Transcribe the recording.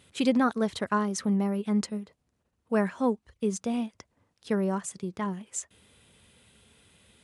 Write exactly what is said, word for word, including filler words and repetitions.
She did not lift her eyes when Mary entered. Where hope is dead, curiosity dies.